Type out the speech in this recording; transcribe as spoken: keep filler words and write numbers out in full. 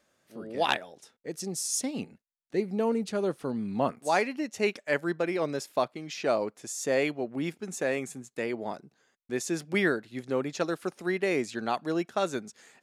Forget Wild. It. It's insane. They've known each other for months. Why did it take everybody on this fucking show to say what we've been saying since day one? This is weird. You've known each other for three days. You're not really cousins.